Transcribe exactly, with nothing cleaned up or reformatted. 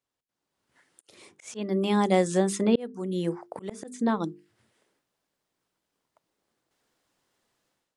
Sin-nni arazzen-nsen ay abunyiw, kul ass ad ttnaɣen.